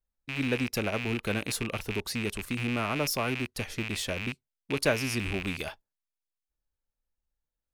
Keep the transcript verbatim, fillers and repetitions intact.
الذي تلعبه الكنائس الأرثوذكسية فيهما على صعيد التحشيد الشعبي وتعزيز الهوية.